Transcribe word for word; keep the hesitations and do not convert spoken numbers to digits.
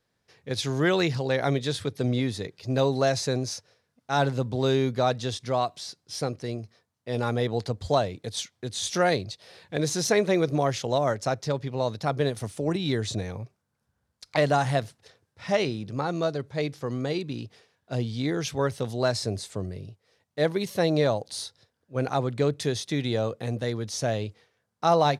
It's really hilarious. I mean, just with the music, no lessons, out of the blue, God just drops something and I'm able to play. It's it's strange. And it's the same thing with martial arts. I tell people all the time, I've been in it for forty years now, and I have paid, my mother paid for maybe a year's worth of lessons for me. Everything else, when I would go to a studio and they would say, I like